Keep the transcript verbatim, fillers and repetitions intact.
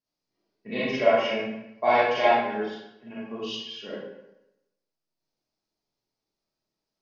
An introduction, five chapters, and a postscript.